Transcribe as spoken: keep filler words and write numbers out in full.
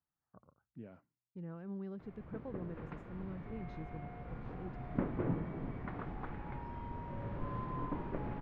her. Yeah. You know, and when we looked at the crippled woman, it was a similar thing. She's been completely